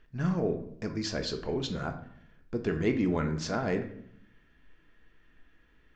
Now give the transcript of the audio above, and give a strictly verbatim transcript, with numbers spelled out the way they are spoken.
No, at least I suppose not, but there may be one inside.